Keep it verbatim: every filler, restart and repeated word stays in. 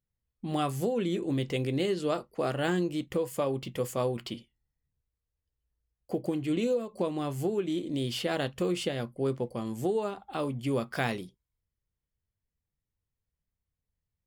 Mwavuli umetengenezwa kwa rangi tofauti tofauti. Kukunjuliwa kwa mwavuli ni ishara tosha ya kuwepo kwa mvua au jua kali.